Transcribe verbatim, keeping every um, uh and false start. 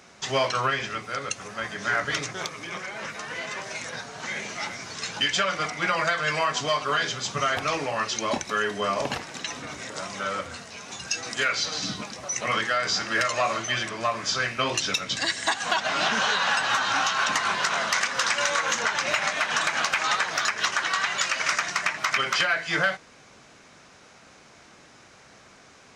Welcome arrangement then, if it'll make him happy. You tell him that we don't have any Lawrence Welk arrangements, but I know Lawrence Welk very well. And uh, yes, one of the guys said we had a lot of music with a lot of the same notes in it. But Jack, you have